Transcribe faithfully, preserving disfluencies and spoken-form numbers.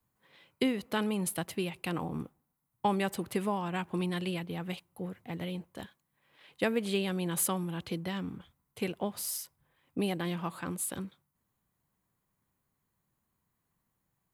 Utan minsta tvekan om om jag tog tillvara på mina lediga veckor eller inte. Jag vill ge mina somrar till dem, till oss, medan jag har chansen.